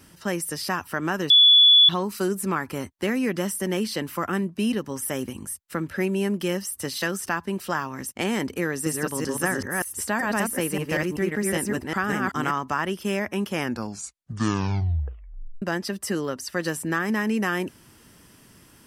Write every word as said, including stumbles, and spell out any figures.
place to shop for Mother's Whole Foods Market. They're your destination for unbeatable savings, from premium gifts to show-stopping flowers and irresistible desserts. Start by saving thirty-three percent with Prime on all body care and candles. Bunch of tulips for just nine ninety-nine.